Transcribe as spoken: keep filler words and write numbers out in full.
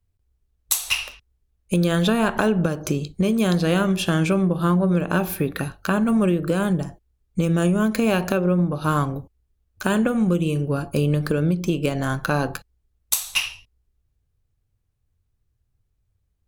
Enyanja ya Albert n'enyanja ya mushanju omu buhango muri Africa kandi omuri Uganda nemanywa nk'eya kabiri omu buhango kandi omu buringwa eine kilomita igana nkaaga.